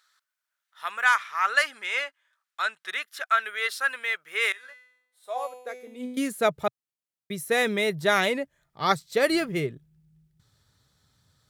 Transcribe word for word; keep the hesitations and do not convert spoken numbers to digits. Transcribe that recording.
हमरा हालहि में अंतरिक्ष अन्वेषण में भेल सब तकनीकी सफलताक विषय में जानि आश्चर्य भेल।